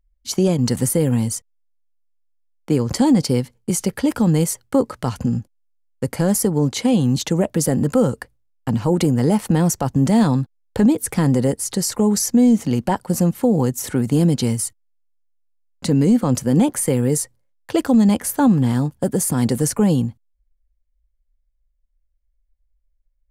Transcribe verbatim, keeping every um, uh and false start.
reach the end of the series. The alternative is to click on this Book button. The cursor will change to represent the book, and holding the left mouse button down permits candidates to scroll smoothly backwards and forwards through the images. To move on to the next series, click on the next thumbnail at the side of the screen.